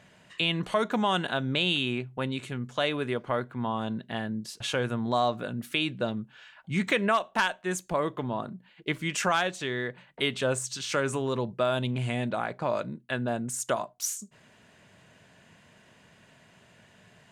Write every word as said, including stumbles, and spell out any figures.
In Pokemon Amie, when you can play with your Pokemon and show them love and feed them, you cannot pat this Pokemon. If you try to, it just shows a little burning hand icon and then stops.